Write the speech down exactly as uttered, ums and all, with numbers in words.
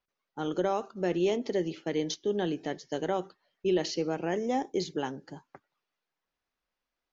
El groc varia entre diferents tonalitats de groc i la seva ratlla és blanca.